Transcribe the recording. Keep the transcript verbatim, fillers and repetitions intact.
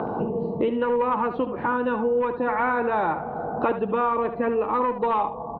إن الله سبحانه وتعالى قد بارك الأرض